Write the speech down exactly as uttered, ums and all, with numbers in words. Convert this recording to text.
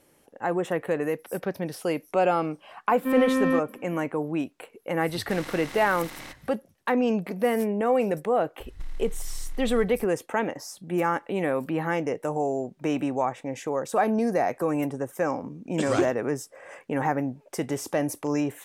I wish I could. It, it puts me to sleep. But um, I finished the book in like a week, and I just couldn't put it down. But I mean, then knowing the book, it's there's a ridiculous premise beyond, you know, behind it, the whole baby washing ashore. So I knew that going into the film, you know, right. that it was, you know, having to dispense belief